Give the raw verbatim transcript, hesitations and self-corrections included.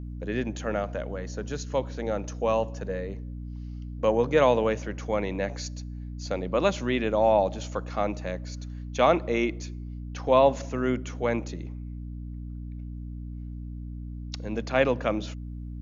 but it didn't turn out that way. So just focusing on twelve today, but we'll get all the way through twenty next Sunday. But let's read it all just for context. John eight, twelve through twenty. And the title comes